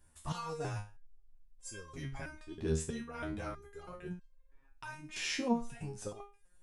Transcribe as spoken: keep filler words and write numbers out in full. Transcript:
Father, Sylvia panted as they ran down the garden. I'm sure things are